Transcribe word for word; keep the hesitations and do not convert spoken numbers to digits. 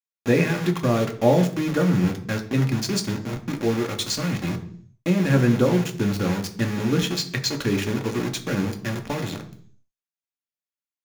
They have decried all free government as inconsistent with the order of society, and have indulged themselves in malicious exultation over its friends and partisans.